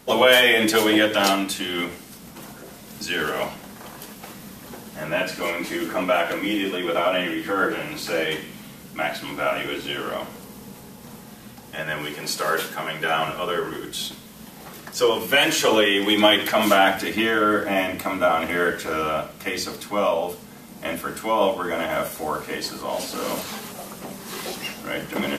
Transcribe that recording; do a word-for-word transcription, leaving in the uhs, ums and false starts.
away until we get down to zero. And that's going to come back immediately without any recursion and say maximum value is zero. And then we can start coming down other routes. So eventually we might come back to here and come down here to the case of twelve. And for twelve we're going to have four cases also. Right?